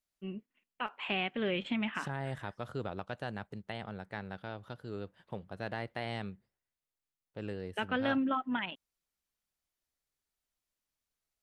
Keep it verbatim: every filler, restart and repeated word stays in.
อืมปรับแพ้ไปเลยใช่ไหมคะใช่ครับก็คือแบบเราก็จะนับเป็นแต้มเอนละกันแล้วก็ก็คือผมก็จะได้แต้มไปเลยสมมติว่า แล้วก็เริ่มรอบใหม่